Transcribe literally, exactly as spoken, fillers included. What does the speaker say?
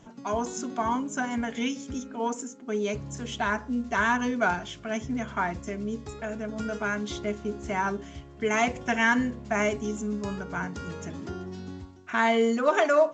auszubauen, so ein richtig großes Projekt zu starten. Darüber sprechen wir heute mit äh, der wunderbaren Steffi Zerl. Bleibt dran bei diesem wunderbaren Interview. Hallo, hallo